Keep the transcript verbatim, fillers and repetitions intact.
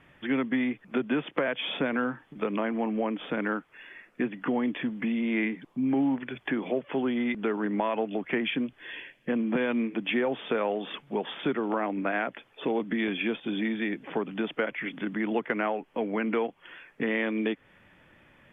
It's going to be the dispatch center, the nine one one center, is going to be moved to hopefully the remodeled location, and then the jail cells will sit around that. So it would be as just as easy for the dispatchers to be looking out a window, and they